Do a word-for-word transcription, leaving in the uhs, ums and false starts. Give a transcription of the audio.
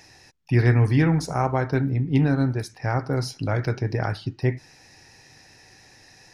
Die Renovierungsarbeiten im Inneren des Theaters leitete der Architekt